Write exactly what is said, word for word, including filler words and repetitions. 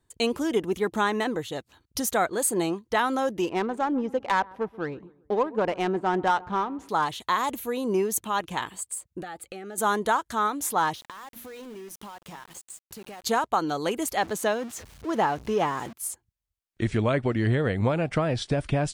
Included with your Prime membership. To start listening, download the Amazon Music app for free or go to amazon.com slash ad-free news podcasts. That's amazon.com slash ad-free news podcasts to catch up on the latest episodes without the ads. If you like what you're hearing, why not try a StephCast